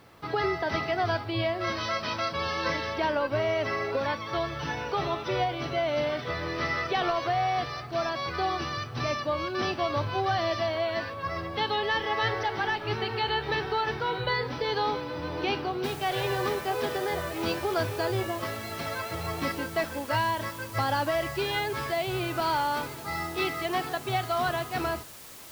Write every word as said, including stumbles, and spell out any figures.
Cuenta de que nada tienes, ya lo ves, corazón, como pierdes. Ya lo ves, corazón, que conmigo no puedes. Te doy la revancha para que te quedes mejor convencido que con mi cariño nunca sé tener ninguna salida. Quisiste jugar para ver quién se iba, y si en esta pierdo ahora, ¿qué más?